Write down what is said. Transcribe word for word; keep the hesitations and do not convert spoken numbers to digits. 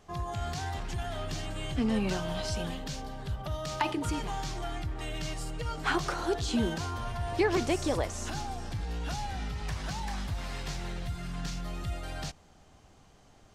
I know you don't want to see me. I can see that. How could you? You're ridiculous.